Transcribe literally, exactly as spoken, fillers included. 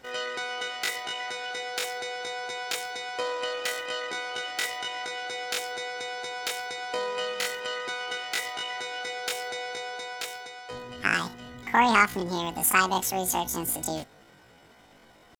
Hi, Corey Hoffman here with the Cybex Research Institute.